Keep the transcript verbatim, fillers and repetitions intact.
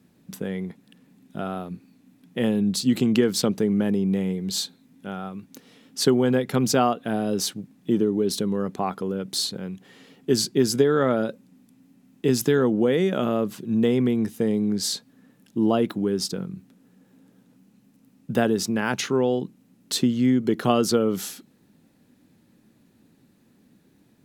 thing. Um, and you can give something many names. Um, so when it comes out as either wisdom or apocalypse, and is is there a is there a way of naming things like wisdom that is natural to you because of